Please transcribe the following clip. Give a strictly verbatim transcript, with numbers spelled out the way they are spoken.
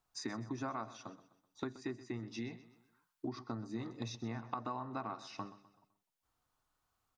Сем пуҫарасшӑн, соцсетсенчи ушкӑнсен ӗҫне аталантарасшӑн.